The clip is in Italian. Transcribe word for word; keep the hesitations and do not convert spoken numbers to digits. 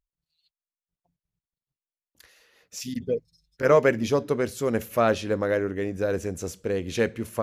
Sì, pe- però per diciotto persone è facile magari organizzare senza sprechi, cioè è più